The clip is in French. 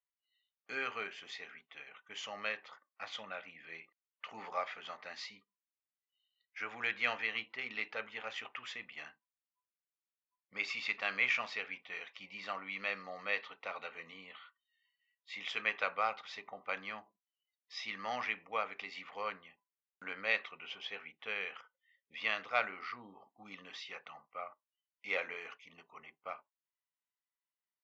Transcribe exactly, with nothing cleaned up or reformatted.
Heureux ce serviteur que son maître, à son arrivée, trouvera faisant ainsi. Je vous le dis en vérité, il l'établira sur tous ses biens. Mais si c'est un méchant serviteur qui dit en lui-même « Mon maître tarde à venir », s'il se met à battre ses compagnons, s'il mange et boit avec les ivrognes, le maître de ce serviteur viendra le jour où il ne s'y attend pas et à l'heure qu'il ne connaît pas.